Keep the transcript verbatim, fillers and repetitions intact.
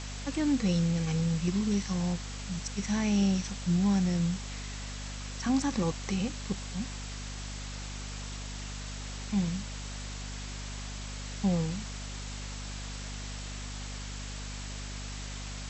파견돼 있는 아니면 미국에서 지사에서 근무하는 상사들 어때? 보통? 응. 어.